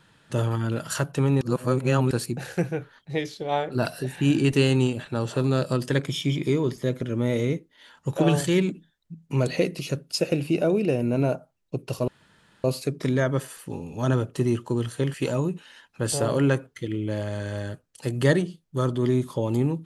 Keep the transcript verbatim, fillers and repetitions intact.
ده خدت مني الرفاهية ومش هسيب. ايش معاك؟ لا، في ايه تاني؟ احنا وصلنا، قلت لك الشيش ايه، قلت لك الرماية ايه. ركوب اه. الخيل ما لحقتش اتسحل فيه قوي، لان انا كنت خلاص سبت اللعبة في وانا ببتدي ركوب الخيل فيه قوي. بس اه. هقول لك ال- الجري برضو ليه قوانينه.